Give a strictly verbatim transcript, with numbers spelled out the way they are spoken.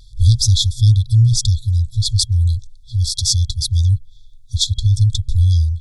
Perhaps I should find it in my stocking on Christmas morning, he used to say to his mother, as she told him to pray on.